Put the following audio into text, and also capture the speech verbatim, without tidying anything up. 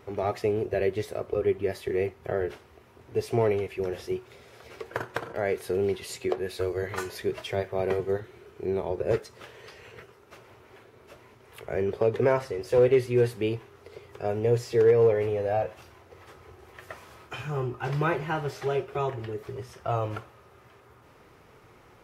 unboxing that I just uploaded yesterday, or this morning if you want to see. Alright, so let me just scoot this over and scoot the tripod over and all that. And plug the mouse in. So it is U S B. Um, no serial or any of that. Um, I might have a slight problem with this. Um,